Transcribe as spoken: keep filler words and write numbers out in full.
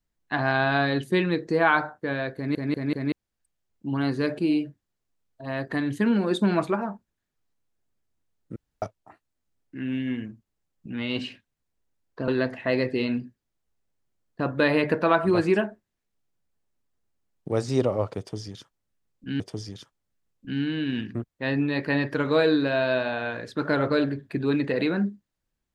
آه الفيلم بتاعك آه كان كان كان منى زكي. آه كان الفيلم اسمه المصلحة. امم ماشي. اقول لك حاجة تاني. طب هي كانت طالعة فيه براحتك. وزيرة. وزيرة، اه كانت وزيرة. كانت وزيرة. امم مم. كان كانت رجاء ال- آه، اسمها كان رجاء الكدواني تقريبا.